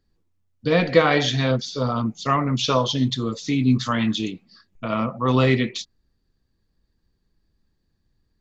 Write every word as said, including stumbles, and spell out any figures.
bad guys have um, thrown themselves into a feeding frenzy uh, related